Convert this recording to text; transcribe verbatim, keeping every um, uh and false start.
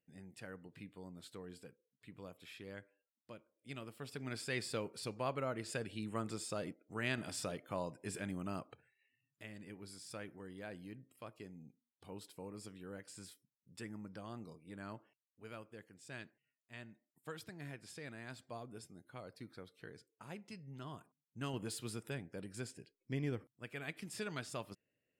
and terrible people and the stories that people have to share. But, you know, the first thing I'm going to say, so so Bob had already said he runs a site, ran a site called Is Anyone Up? And it was a site where, yeah, you'd fucking post photos of your ex's dingamadongle, you know, without their consent. And first thing I had to say, and I asked Bob this in the car too, because I was curious, I did not know this was a thing that existed. Me neither. Like, and I consider myself a